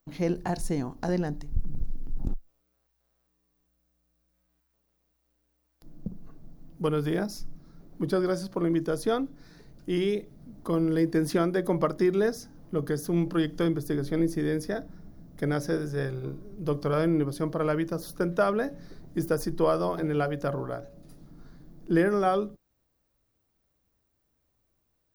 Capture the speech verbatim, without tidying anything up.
Ángel Arceo. Adelante. Buenos días. Muchas gracias por la invitación y con la intención de compartirles lo que es un proyecto de investigación e incidencia que nace desde el doctorado en innovación para el hábitat sustentable y está situado en el hábitat rural. Learn Loud